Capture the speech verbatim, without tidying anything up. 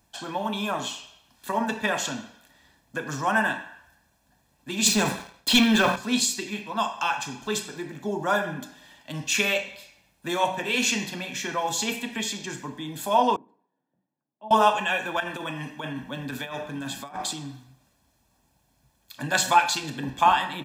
with my own ears from the person that was running it. They used to have teams of police that used, well, not actual police, but they would go round and check the operation to make sure all safety procedures were being followed. All that went out the window when, when, when developing this vaccine. And this vaccine's been patented